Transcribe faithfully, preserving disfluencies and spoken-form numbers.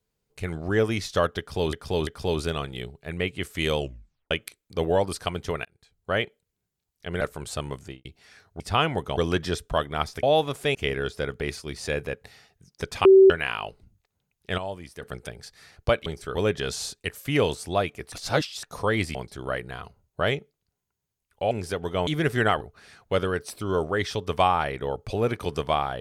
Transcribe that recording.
can really start to close, close, close in on you and make you feel like the world is coming to an end, right? I mean, that from some of the time we're going, religious prognostic, all the thinkers that have basically said that the times are now, and all these different things. But going through religious, it feels like it's such crazy going through right now, right? All things that we're going, even if you're not, whether it's through a racial divide or political divide,